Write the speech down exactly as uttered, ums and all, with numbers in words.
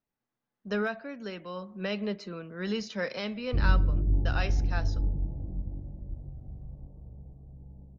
The record label Magnatune released her ambient album, "The Ice Castle".